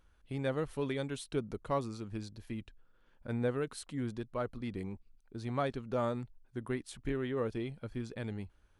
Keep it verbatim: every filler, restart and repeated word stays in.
He never fully understood the causes of his defeat, and never excused it by pleading, as he might have done, the great superiority of his enemy.